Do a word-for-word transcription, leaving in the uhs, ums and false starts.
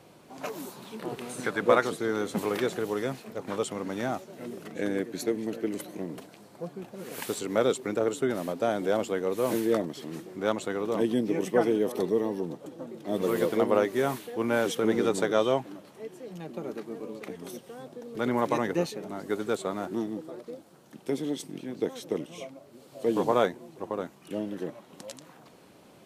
Για την παράκοση της ευλογίας, κύριε Υπουργέ, έχουμε δώσει ημερομηνία. Ε, πιστεύουμε μέχρι τέλος του χρόνου. Αυτές τις μέρες πριν τα Χριστούγεννα, μετά, ενδιάμεσα το γιορτό. Ενδιάμεσα. Ναι. Ενδιάμεσα το γιορτό. Έγινε προσπάθεια για αυτό, τώρα να δούμε. Εδώ για την Αβρακία που είναι στο ενενήντα τοις εκατό. Δεν ήμουν πάνω για αυτό. Ναι, για την τέσσερα, ναι. ναι, ναι. Τέσσερα στην εντάξει, τέλος. Προχωράει. προχωράει.